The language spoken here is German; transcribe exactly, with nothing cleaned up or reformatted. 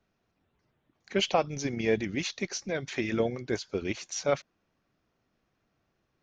Gestatten Sie mir, die wichtigsten Empfehlungen des Berichts hervorzuheben.